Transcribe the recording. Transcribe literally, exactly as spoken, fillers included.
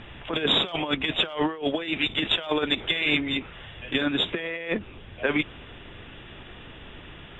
for this summer, get y'all real wavy, get y'all in the game. You, you understand? Every